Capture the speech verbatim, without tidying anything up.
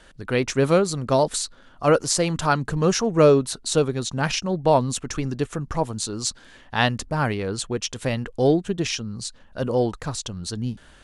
The great rivers and gulfs are at the same time commercial roads serving as national bonds between the different provinces and barriers which defend old traditions and old customs and needs.